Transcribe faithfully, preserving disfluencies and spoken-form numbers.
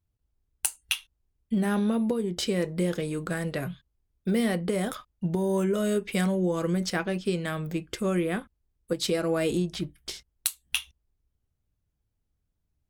Nam maboco tye adek i Uganda. Me adek bor loyo pien oworo me cake ki i nam Victoria ocito wa i Egypt.